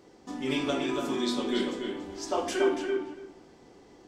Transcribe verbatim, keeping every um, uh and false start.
You need, I need the food is not good. It's not true.